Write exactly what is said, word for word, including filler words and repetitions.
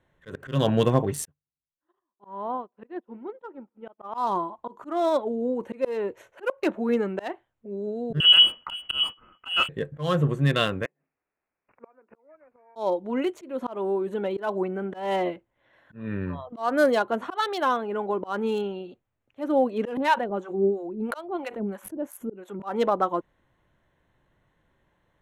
그래서 그런 업무도 하고 있어요. 아 되게 전문적인 분야다. 아 그런 오 되게 새롭게 보이는데? 오. 예 병원에서 무슨 일 하는데? 나는 병원에서 물리치료사로 요즘에 일하고 있는데 음. 어 나는 약간 사람이랑 이런 걸 많이 계속 일을 해야 돼 가지고 인간관계 때문에 스트레스를 좀 많이 받아 가